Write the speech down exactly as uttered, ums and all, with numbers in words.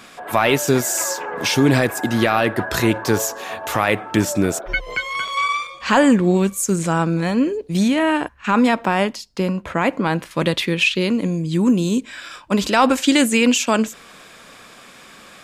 weißes, Schönheitsideal geprägtes Pride-Business. Hallo zusammen. Wir haben ja bald den Pride Month vor der Tür stehen im Juni und ich glaube, viele sehen schon